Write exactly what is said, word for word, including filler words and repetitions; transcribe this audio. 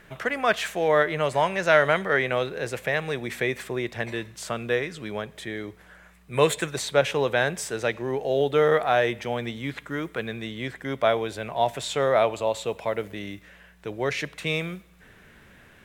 pretty much for, you know, as long as I remember, you know, as a family, we faithfully attended Sundays. We went to most of the special events. As I grew older, I joined the youth group, and in the youth group, I was an officer. I was also part of the, the worship team.